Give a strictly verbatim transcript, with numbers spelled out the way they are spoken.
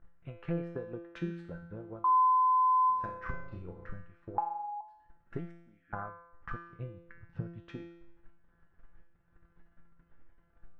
In case they look too slender when at twenty or twenty-four, these we have twenty-eight or thirty-two.